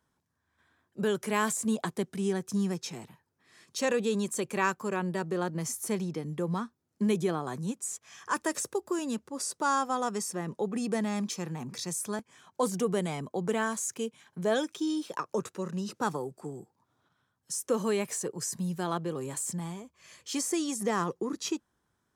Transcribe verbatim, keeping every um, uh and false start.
Byl krásný a teplý letní večer. Čarodějnice Krákoranda byla dnes celý den doma, nedělala nic a tak spokojeně pospávala ve svém oblíbeném černém křesle, ozdobeném obrázky velkých a odporných pavouků. Z toho, jak se usmívala, bylo jasné, že se jí zdál určitě